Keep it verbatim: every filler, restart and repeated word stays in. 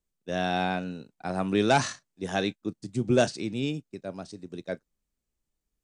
Dan alhamdulillah di hari ke tujuh belas ini kita masih diberikan